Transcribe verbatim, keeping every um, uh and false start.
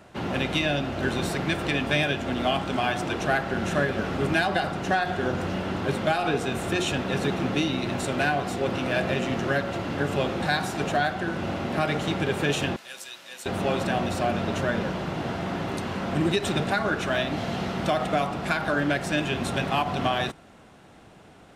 And again, there's a significant advantage when you optimize the tractor and trailer. We've now got the tractor as about as efficient as it can be, and so now it's looking at, as you direct airflow past the tractor, how to keep it efficient as it, as it flows down the side of the trailer. When we get to the powertrain, we talked about the PACCAR M X engine's been optimized